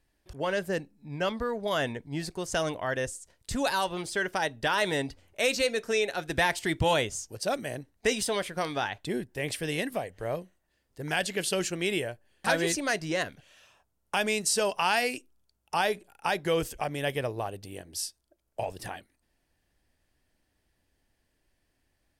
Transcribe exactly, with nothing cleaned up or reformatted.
One of the number one musical selling artists, two albums certified diamond, A J McLean of the Backstreet Boys. What's up, man? Thank you so much for coming by. Dude, thanks for the invite, bro. The magic of social media. How did you see my D M? I mean, so I I I go through, I mean, I get a lot of D Ms all the time.